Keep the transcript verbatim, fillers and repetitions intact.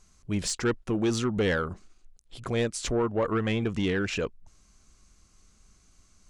We've stripped the Whizzer bare. He glanced toward what remained of the airship.